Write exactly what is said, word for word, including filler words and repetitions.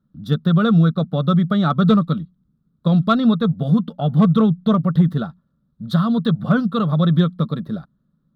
ଯେତେବେଳେ ମୁଁ ଏକ ପଦବୀ ପାଇଁ ଆବେଦନ କଲି, କମ୍ପାନୀ ମୋତେ ବହୁତ ଅଭଦ୍ର ଉତ୍ତର ପଠେଇଥିଲା, ଯାହା ମୋତେ ଭୟଙ୍କର ଭାବରେ ବିରକ୍ତ କରିଥିଲା।